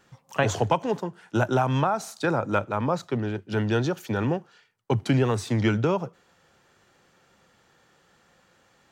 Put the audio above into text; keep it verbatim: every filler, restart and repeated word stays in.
Ouais. On ne se rend pas compte. Hein. La, la masse, tu sais, la, la, la masse, comme j'aime bien dire, finalement, obtenir un single d'or...